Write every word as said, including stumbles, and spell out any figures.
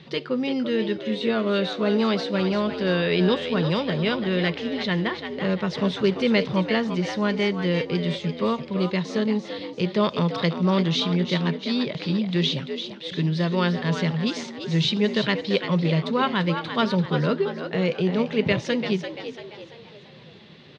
C'était commune de de plusieurs, heu, soignants et soignantes, heu, et non soignants d'ailleurs de la clinique Jeanne d'Arc, heu, parce qu'on souhaitait mettre en place des soins d'aide, heu, et de support pour les personnes étant en traitement de chimiothérapie à clinique de Gien. Puisque nous avons un un service de chimiothérapie ambulatoire avec trois oncologues, heu, et donc les personnes qui